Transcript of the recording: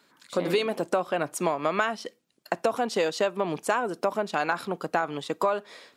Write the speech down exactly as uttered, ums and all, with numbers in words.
כותבים את התוכן עצמו, ממש התוכן שיושב במוצר זה תוכן שאנחנו כתבנו, שכל